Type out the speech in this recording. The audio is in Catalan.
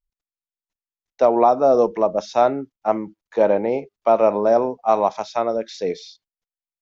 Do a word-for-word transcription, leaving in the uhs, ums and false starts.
Teulada a doble vessant amb carener paral·lel a la façana d'accés.